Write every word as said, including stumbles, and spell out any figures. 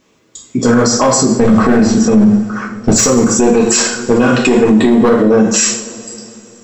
There has also been criticism that some exhibits were not given due relevance.